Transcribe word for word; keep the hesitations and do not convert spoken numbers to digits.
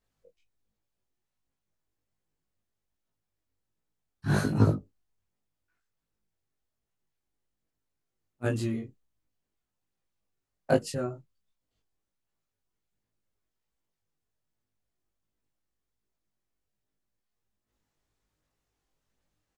हाँ जी। अच्छा।